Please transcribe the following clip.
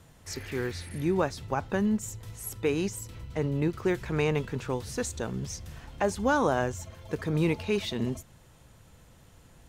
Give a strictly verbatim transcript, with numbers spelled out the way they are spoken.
secures U S weapons, space, and nuclear command and control systems, as well as the communications